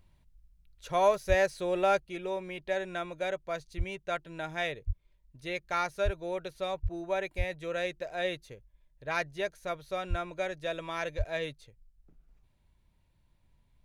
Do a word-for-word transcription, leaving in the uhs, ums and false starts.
छओ सए सोलह किलोमीटर नमगर पश्चिमी तट नहरि, जे कासरगोडसँ पूवरकेँ जोड़ैत अछि, राज्यक सबसँ नमगर जलमार्ग अछि।